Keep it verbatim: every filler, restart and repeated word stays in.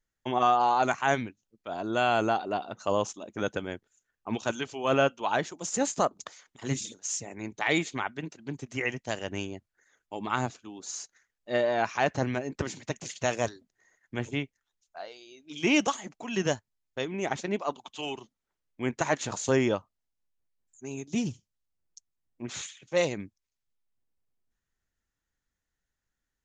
ما انا حامل. فقال لها لا لا خلاص، لا كده تمام. قاموا خلفوا ولد وعايشوا. بس يا اسطى معلش، بس يعني انت عايش مع بنت، البنت دي عيلتها غنيه او معاها فلوس، آه، حياتها الم... انت مش محتاج تشتغل، ماشي. آه، ليه ضحي بكل ده؟ فاهمني؟ عشان يبقى دكتور وينتحل شخصيه؟ يعني ليه؟ مش فاهم.